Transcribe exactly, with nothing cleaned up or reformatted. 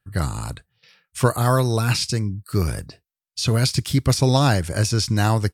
God, for our lasting good, so as to keep us alive, as is now the